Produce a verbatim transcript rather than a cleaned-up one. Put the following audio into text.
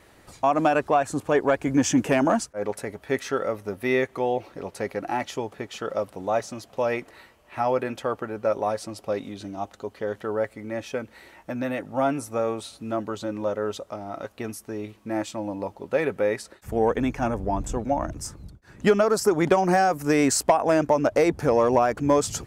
Automatic license plate recognition cameras. It'll take a picture of the vehicle, it'll take an actual picture of the license plate, how it interpreted that license plate using optical character recognition, and then it runs those numbers and letters uh, against the national and local database for any kind of wants or warrants. You'll notice that we don't have the spot lamp on the A-pillar like most